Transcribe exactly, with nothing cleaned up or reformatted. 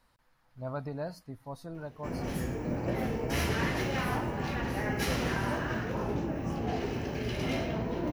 Nevertheless, the fossil record suggests there have been more significant movements.